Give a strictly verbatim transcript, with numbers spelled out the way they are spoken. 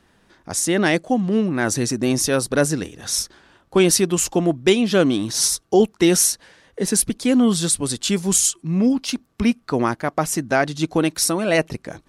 A cena é comum nas residências brasileiras. Conhecidos como benjamins ou T's, esses pequenos dispositivos multiplicam a capacidade de conexão elétrica.